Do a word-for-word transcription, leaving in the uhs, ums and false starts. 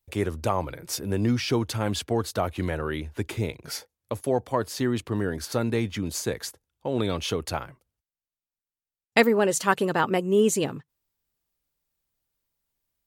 decade of dominance in the new Showtime sports documentary, The Kings, a four-part series premiering Sunday, June sixth, only on Showtime. Everyone is talking about magnesium.